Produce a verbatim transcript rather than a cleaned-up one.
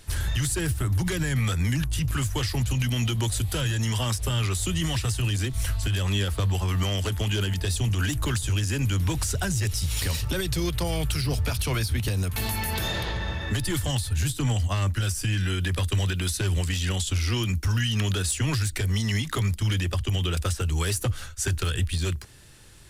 Youssef Bouganem, multiple fois champion du monde de boxe thaï, animera un stage ce dimanche à Cerisay. Ce dernier a favorablement répondu à l'invitation de l'école cerisienne de boxe asiatique. La météo tend toujours perturbée ce week-end. Météo France, justement, a placé le département des Deux-Sèvres en vigilance jaune pluie inondation jusqu'à minuit, comme tous les départements de la façade ouest. Cet épisode